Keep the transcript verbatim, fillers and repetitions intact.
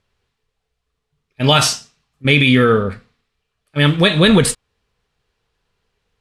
Unless maybe you're, I mean, when, when would